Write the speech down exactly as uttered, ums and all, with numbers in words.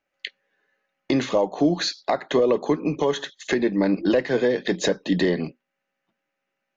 In Frau Kuchs aktueller Kundenpost findet man leckere Rezeptideen.